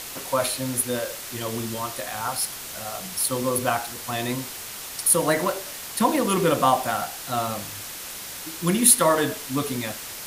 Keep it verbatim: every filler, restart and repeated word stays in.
the questions that, you know, we want to ask. Um, so it goes back to the planning. So like what, tell me a little bit about that. Um, when you started looking at